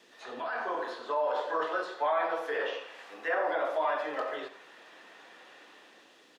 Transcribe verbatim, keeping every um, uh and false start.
So my focus is always, first let's find the fish, and then we're going to fine tune our presentation.